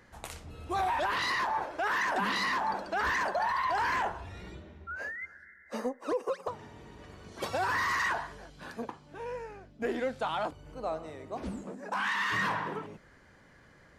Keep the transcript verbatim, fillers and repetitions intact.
내 이럴 줄 알았어. 끝 아니에요 이거?